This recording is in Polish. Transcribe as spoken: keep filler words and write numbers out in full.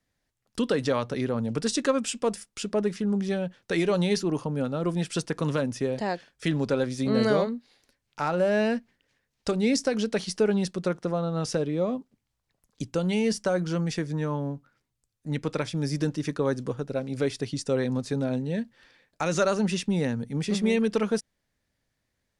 Tutaj działa ta ironia, bo to jest ciekawy przypad, przypadek filmu, gdzie ta ironia jest uruchomiona również przez te konwencje tak. filmu telewizyjnego, no. ale to nie jest tak, że ta historia nie jest potraktowana na serio i to nie jest tak, że my się w nią nie potrafimy zidentyfikować z bohaterami, wejść w tę historię emocjonalnie, ale zarazem się śmiejemy. I my się mhm. śmiejemy trochę